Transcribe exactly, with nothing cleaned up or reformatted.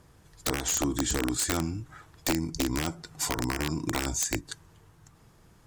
Tras su disolución, Tim y Matt formaron Rancid.